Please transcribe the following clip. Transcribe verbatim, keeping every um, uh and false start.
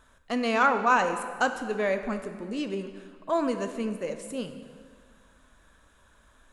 And they are wise up to the very point of believing only the things they have seen.